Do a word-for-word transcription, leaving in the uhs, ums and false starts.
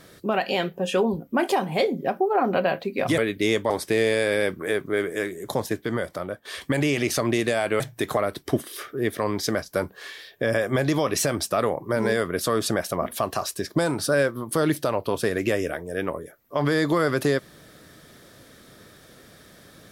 bara en person. Man kan heja på varandra där, tycker jag. Ja, det är bara det är konstigt bemötande. Men det är liksom det där du efterkollat puff ifrån semestern. Men det var det sämsta då. Men mm. i övrigt så har ju semestern varit fantastisk. Men så får jag lyfta något och så är det Geiranger i Norge. Om vi går över till